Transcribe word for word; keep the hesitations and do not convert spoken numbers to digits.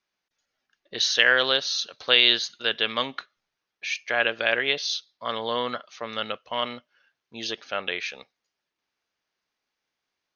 Isserlis plays the De Munck Stradivarius on loan from the Nippon Music Foundation.